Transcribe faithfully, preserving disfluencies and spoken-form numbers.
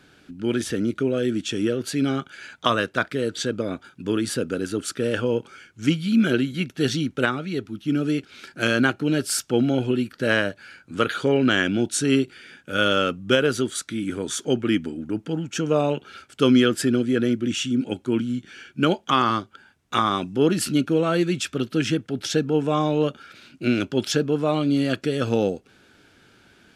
Borise Nikolajeviče Jelcina, ale také třeba Borise Berezovského. Vidíme lidi, kteří právě Putinovi nakonec pomohli k té vrcholné moci. Berezovský ho s oblibou doporučoval v tom Jelcinově nejbližším okolí. No a, a Boris Nikolajevič, protože potřeboval, potřeboval nějakého